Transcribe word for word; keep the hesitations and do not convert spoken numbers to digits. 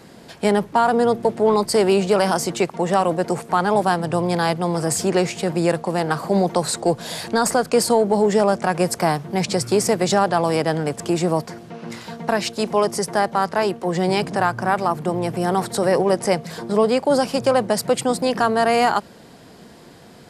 Jen pár minut po půlnoci vyjížděli hasiči k požáru bytu v panelovém domě na jednom ze sídlišť v Jirkově na Chomutovsku. Následky jsou bohužel tragické. Neštěstí si vyžádalo jeden lidský život. Pražští policisté pátrají po ženě, která kradla v domě v Janovcově ulici. Zlodějku zachytili bezpečnostní kamery a